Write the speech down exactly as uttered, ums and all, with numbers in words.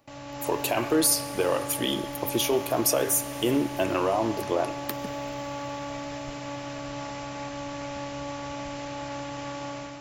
For campers, there are three official campsites in and around the glen.